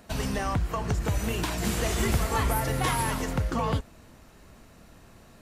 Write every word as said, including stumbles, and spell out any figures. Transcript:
Now I'm focused on me. You said you wanna ride or die, just to call